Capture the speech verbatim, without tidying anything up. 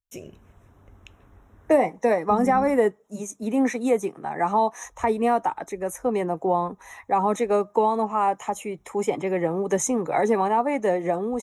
景。对对，王家卫的一一定是夜景的，然后他一定要打这个侧面的光，然后这个光的话，他去凸显这个人物的性格，而且王家卫的人物